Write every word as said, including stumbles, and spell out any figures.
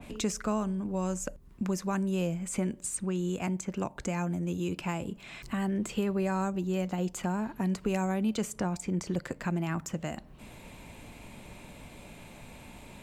Just gone was was one year since we entered lockdown in the U K, and here we are a year later, and we are only just starting to look at coming out of it.